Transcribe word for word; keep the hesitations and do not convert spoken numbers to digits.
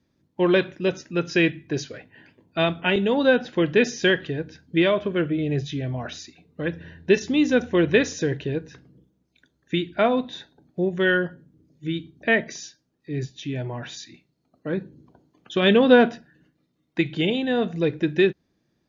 or let, let's, let's say it this way. Um, I know that for this circuit, V out over V in is G M R C, right? This means that for this circuit, V out over V X is G M R C, right? So I know that the gain of like the, the